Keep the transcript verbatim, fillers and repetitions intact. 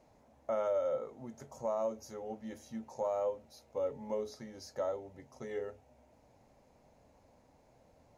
Uh, with the clouds, there will be a few clouds, but mostly the sky will be clear.